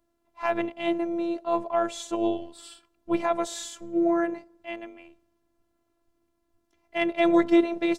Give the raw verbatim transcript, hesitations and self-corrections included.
have an enemy of our souls. We have a sworn enemy. And, and we're getting basically